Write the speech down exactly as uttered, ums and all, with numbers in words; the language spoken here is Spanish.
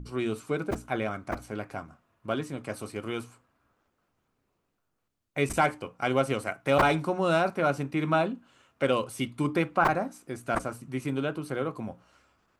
ruidos fuertes a levantarse de la cama, ¿vale? Sino que asocie ruidos... Exacto, algo así, o sea, te va a incomodar, te va a sentir mal, pero si tú te paras, estás así- diciéndole a tu cerebro como,